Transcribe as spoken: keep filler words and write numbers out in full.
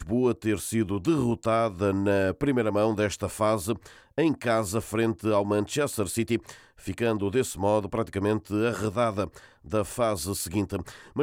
Lisboa ter sido derrotada na primeira mão desta fase em casa frente ao Manchester City, ficando desse modo praticamente arredada da fase seguinte.